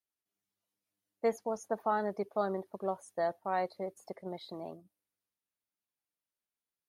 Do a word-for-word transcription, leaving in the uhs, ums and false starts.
This was the final deployment for "Gloucester" prior to its decommissioning.